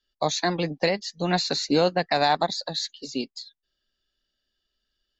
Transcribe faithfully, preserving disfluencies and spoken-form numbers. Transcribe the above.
O semblin trets d'una sessió de cadàvers exquisits.